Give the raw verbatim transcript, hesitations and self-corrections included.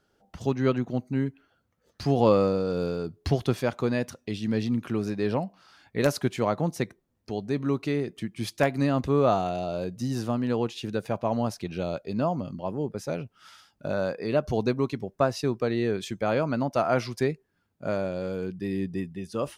produire du contenu pour, euh, pour te faire connaître et j'imagine closer des gens. Et là, ce que tu racontes, c'est que pour débloquer, tu, tu stagnais un peu à dix à vingt mille euros de chiffre d'affaires par mois, ce qui est déjà énorme. Bravo au passage. Euh, et là, pour débloquer, pour passer au palier supérieur, maintenant, tu as ajouté euh, des, des, des offres